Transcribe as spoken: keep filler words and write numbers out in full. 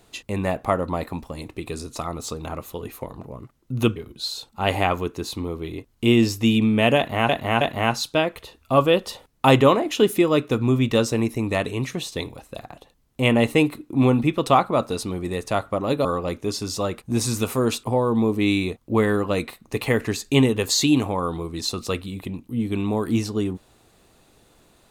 in that part of my complaint, because it's honestly not a fully formed one. The news I have with this movie is the meta aspect of it. I don't actually feel like the movie does anything that interesting with that. And I think when people talk about this movie, they talk about like, or like this is like this is the first horror movie where like the characters in it have seen horror movies, so it's like you can you can more easily